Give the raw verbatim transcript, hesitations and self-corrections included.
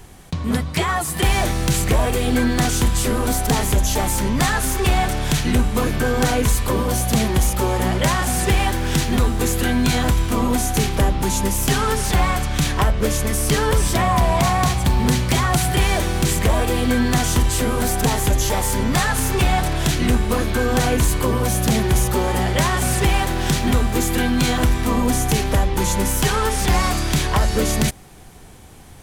На костре сгорели наши чувства, за час и нас нет. Любовь была искусственна, скоро рассвет, но быстро не отпустит обычный сюжет, обычный сюжет. На костре сгорели наши чувства, за час и нас нет. Любовь была искусственна, скоро рассвет, но быстро не отпустит обычный сюжет, обычный